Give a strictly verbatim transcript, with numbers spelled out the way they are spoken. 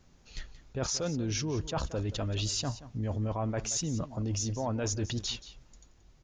Personne ne joue aux cartes avec un magicien, murmura Maxime en exhibant un as de pique.